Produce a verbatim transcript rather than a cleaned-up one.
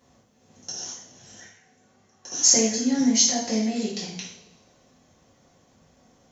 соединенные штаты америки